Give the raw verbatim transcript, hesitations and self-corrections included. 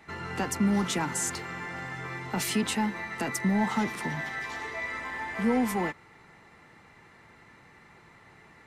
that's more just. A future that's more hopeful. Your voice.